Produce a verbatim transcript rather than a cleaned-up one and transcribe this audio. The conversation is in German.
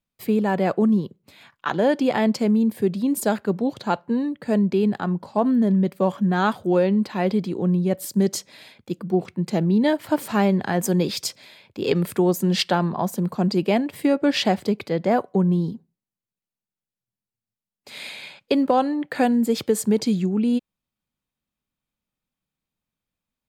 Fehler der Uni. Alle, die einen Termin für Dienstag gebucht hatten, können den am kommenden Mittwoch nachholen, teilte die Uni jetzt mit. Die gebuchten Termine verfallen also nicht. Die Impfdosen stammen aus dem Kontingent für Beschäftigte der Uni. In Bonn können sich bis Mitte Juli